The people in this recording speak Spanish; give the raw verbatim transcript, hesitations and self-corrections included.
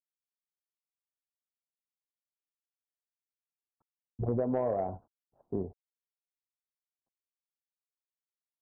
Muy de moda, sí.